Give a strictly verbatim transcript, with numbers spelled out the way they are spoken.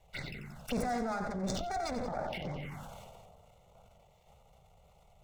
디자이너한테는 신뢰력일 것 같아요.